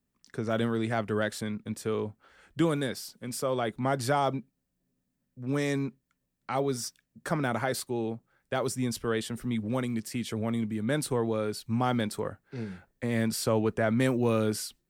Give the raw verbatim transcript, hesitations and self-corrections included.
because I didn't really have direction until doing this. And so, like, my job when I was coming out of high school, that was the inspiration for me wanting to teach or wanting to be a mentor was my mentor. Mm. And so what that meant was